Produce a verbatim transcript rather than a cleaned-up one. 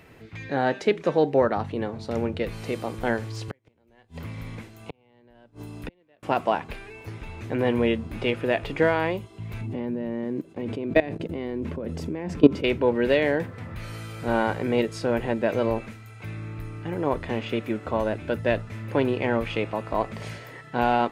uh, taped the whole board off, you know, so I wouldn't get tape on, or spray paint on that, and uh, painted that flat black. And then waited a day for that to dry, and then I came back and put masking tape over there, uh, and made it so it had that little, I don't know what kind of shape you would call that, but that pointy arrow shape, I'll call it. Uh,